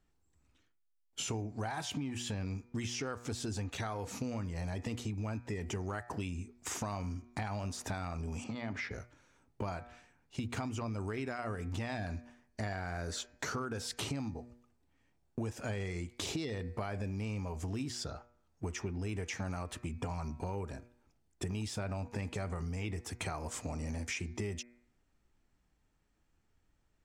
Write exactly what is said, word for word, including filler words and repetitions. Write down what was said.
So Rasmussen resurfaces in California, and I think he went there directly from Allenstown, New Hampshire. But he comes on the radar again as Curtis Kimball with a kid by the name of Lisa, which would later turn out to be Dawn Bowden. Denise, I don't think, ever made it to California, and if she did...